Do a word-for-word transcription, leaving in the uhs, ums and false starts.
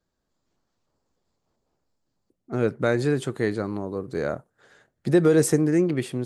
Evet, bence de çok heyecanlı olurdu ya. Bir de böyle senin dediğin gibi şimdi